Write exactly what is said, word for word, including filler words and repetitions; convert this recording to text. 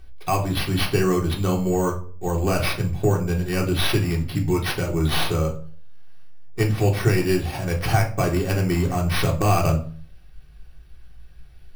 obviously Sderot is no more or less important than any other city and kibbutz that was uh, infiltrated and attacked by the enemy on Shabbat.